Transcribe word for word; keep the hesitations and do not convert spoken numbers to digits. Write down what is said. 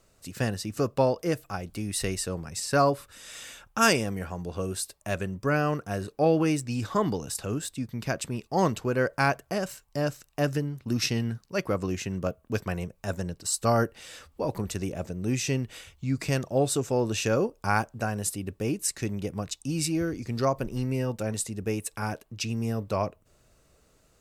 fantasy football, if I do say so myself. I am your humble host, Evan Brown. As always, the humblest host. You can catch me on Twitter at F F Evan Lucian, like Revolution, but with my name Evan at the start. Welcome to the Evan Lucian. You can also follow the show at Dynasty Debates. Couldn't get much easier. You can drop an email, dynastydebates at gmail dot com.